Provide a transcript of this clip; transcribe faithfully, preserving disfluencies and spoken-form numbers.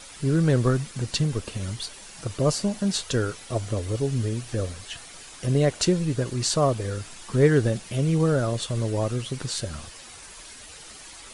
He remembered the timber camps, the bustle and stir of the little new village, and the activity that we saw there greater than anywhere else on the waters of the South.